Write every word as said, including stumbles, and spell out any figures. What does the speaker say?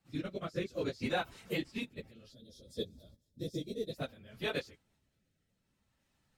cero coma seis obesidad, el triple que en los años ochenta. De seguir en esta tendencia, de seguir